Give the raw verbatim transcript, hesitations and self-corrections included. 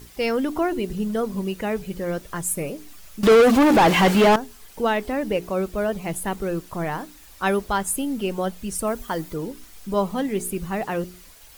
তেওঁলোকৰ বিভিন্ন ভূমিকাৰ ভিতৰত আছে দৌৰবোৰ বাধা দিয়া, কোৱাৰ্টাৰ বেকৰ ওপৰত হেঁচা প্ৰয়োগ কৰা আৰু পাছিং গেমত পিছৰ ফালটো বহল ৰিচিভাৰ আৰু